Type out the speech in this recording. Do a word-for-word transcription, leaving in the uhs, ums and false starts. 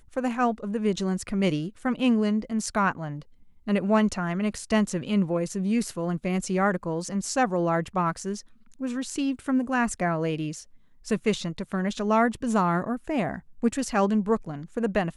for the help of the Vigilance Committee from England and Scotland, and at one time an extensive invoice of useful and fancy articles in several large boxes was received from the Glasgow ladies, sufficient to furnish a large bazaar or fair, which was held in Brooklyn for the benefit